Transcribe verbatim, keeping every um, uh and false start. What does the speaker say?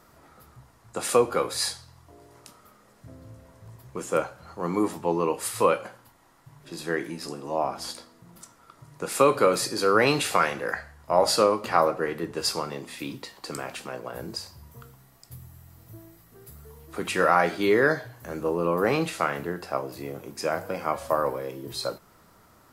the Focos with a removable little foot, which is very easily lost. The Focos is a rangefinder, also calibrated this one in feet to match my lens. Put your eye here, and the little rangefinder tells you exactly how far away your subject is.